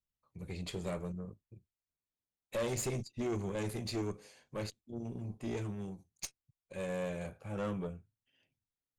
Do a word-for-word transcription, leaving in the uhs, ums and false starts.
Como que a gente usava no. É incentivo, é incentivo. Mas um, um termo. É, caramba.